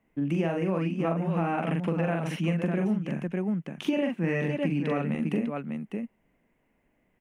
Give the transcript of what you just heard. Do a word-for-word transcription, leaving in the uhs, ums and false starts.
El día de hoy vamos a responder a la siguiente pregunta. ¿Quieres ver espiritualmente?